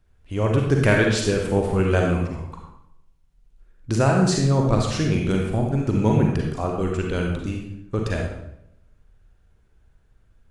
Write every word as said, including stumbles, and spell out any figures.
He ordered the carriage therefore for eleven o'clock, desiring Signor Pastrini to inform him the moment that Albert returned to the hotel.